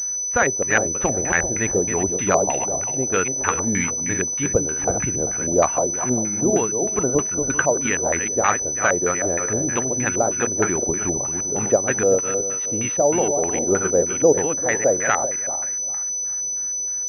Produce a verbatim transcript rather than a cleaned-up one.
再怎么样，重点还是那个游戏要好玩，那个场域、那个基本的产品的服务要好。嗯，如果不能说只是靠一人来加成带流量，可能你东西很烂，根本就留不住嘛。我们讲那个行销漏斗理论，对不对？漏斗开再大。